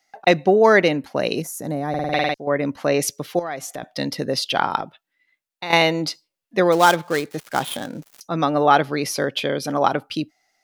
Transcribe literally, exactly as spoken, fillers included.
a board in place, an A I board in place before I stepped into this job. And there were a lot of great discussions among a lot of researchers and a lot of people